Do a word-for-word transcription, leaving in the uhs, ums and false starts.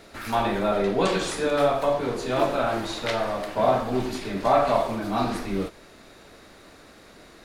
Man ir arī otrs papildus jautājums par būtiskiem pārkāpumiem amnestijos.